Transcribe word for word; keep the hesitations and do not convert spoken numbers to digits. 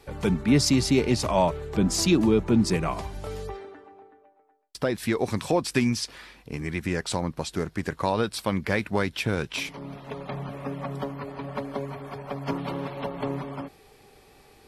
punt b c c s a punt co punt z a. Tyd vir jou oggendgodsdiens en hierdie week saam met pastoor Pieter Kalitz van Gateway Church.